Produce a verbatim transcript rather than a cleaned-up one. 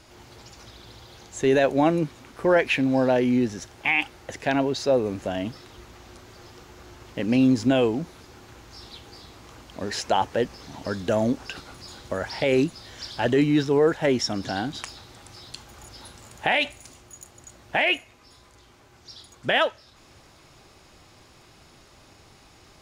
See, that one correction word I use is ah. It's kind of a southern thing. It means no, or stop it, or don't, or hey. I do use the word hey sometimes. Hey! Hey! Belt!